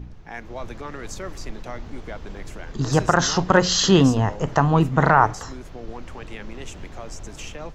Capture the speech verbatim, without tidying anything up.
Я прошу прощения, это мой брат.